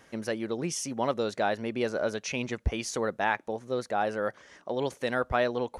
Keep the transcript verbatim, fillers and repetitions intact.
that you'd at least see one of those guys maybe as a, as a change of pace sort of back. Both of those guys are a little thinner, probably a little